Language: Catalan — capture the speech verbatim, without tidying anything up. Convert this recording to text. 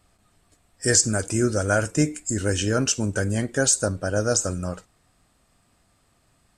És natiu de l'Àrtic i regions muntanyenques temperades del nord.